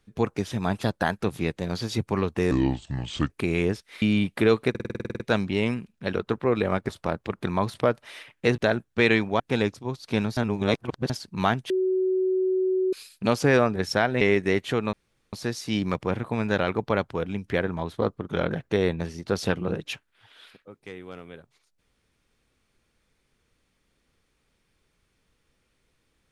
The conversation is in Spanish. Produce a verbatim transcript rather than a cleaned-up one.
porque se mancha tanto, fíjate, no sé si es por los dedos, no sé qué es. Y creo que también el otro problema que es pad, porque el mousepad es tal, pero igual que el Xbox, que no se anula las manchas, no sé de dónde sale. Eh, de hecho, no, no sé si me puedes recomendar algo para poder limpiar el mousepad, porque la verdad es que necesito hacerlo, de hecho. Ok, bueno, mira.